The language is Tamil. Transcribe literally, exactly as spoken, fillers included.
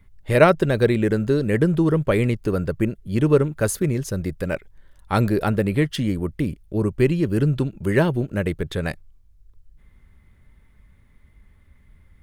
ஹெராத் நகரிலிருந்து நெடுந்தூரம் பயணித்து வந்தபின் இருவரும் கஸ்வினில் சந்தித்தனர், அங்கு அந்த நிகழ்ச்சியை ஒட்டி ஒரு பெரிய விருந்தும் விழாவும் நடைபெற்றன.